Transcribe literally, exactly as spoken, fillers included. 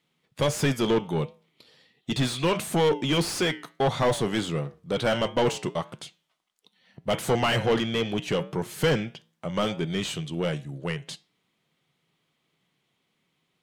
Thus says the Lord God, it is not for your sake, O house of Israel, that I am about to act, but for my holy name which you have profaned among the nations where you went.